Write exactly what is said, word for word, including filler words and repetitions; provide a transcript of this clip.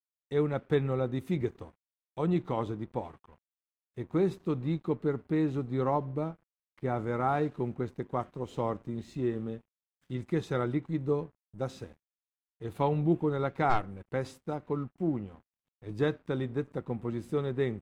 è una pennola di fegato, ogni cosa di porco. E questo dico per peso di roba che averai con queste quattro sorti insieme, il che sarà liquido da sé. E fa un buco nella carne, pesta col pugno, e gettali detta composizione dentro,